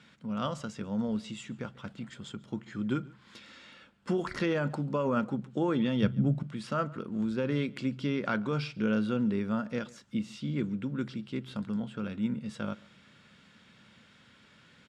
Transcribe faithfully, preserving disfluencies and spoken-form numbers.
Voilà, ça c'est vraiment aussi super pratique sur ce Pro Q deux. Pour créer un coupe bas ou un coupe haut, eh bien, il y a beaucoup plus simple. Vous allez cliquer à gauche de la zone des vingt hertz ici et vous double-cliquez tout simplement sur la ligne et ça va